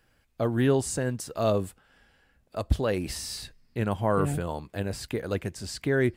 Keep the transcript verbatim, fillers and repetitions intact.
a real sense of a place in a horror yeah. film and a scare, like it's a scary,